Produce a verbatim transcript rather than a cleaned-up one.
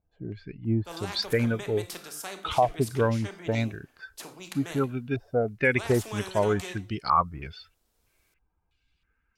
that use sustainable coffee growing standards. We feel that this uh, dedication to quality should be obvious.